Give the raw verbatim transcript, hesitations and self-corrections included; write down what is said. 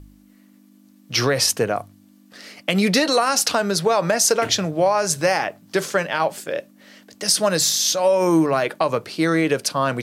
dressed it up. And you did last time as well. Mass Seduction was that different outfit. But this one is so like of a period of time. We